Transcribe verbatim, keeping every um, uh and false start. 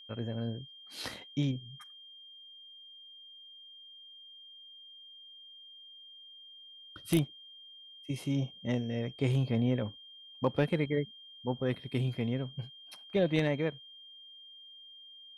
La risa francesa. Y sí, sí, sí, el, el que es ingeniero. ¿Vos podés creer que, vos podés creer que es ingeniero? Que no tiene nada que ver.